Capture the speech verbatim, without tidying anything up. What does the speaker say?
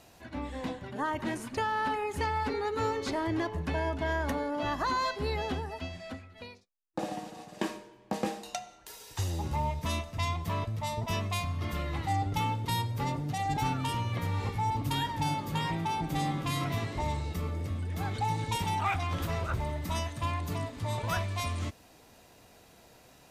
Like the stars and the moonshine up above you.